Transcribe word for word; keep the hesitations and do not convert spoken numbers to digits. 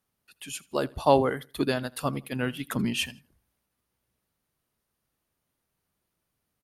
to supply power to the Atomic Energy Commission.